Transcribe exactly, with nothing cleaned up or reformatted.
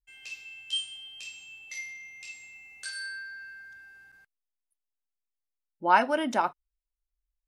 Why would a doctor